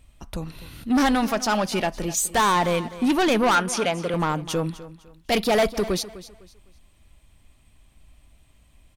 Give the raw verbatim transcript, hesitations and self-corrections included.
Ma non facciamoci rattristare, gli volevo anzi rendere omaggio. Per chi ha letto questo